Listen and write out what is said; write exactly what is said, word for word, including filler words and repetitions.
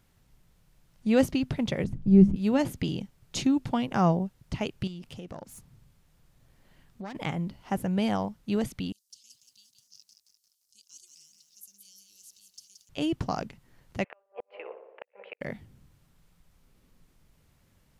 U S B printers use U S B two point oh Type B cables. One end has a male U S B A plug that goes into the computer.